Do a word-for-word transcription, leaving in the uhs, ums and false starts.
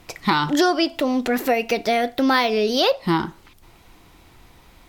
हाँ. जो भी तुम प्रेफर करते हो तुम्हारे लिए. हाँ.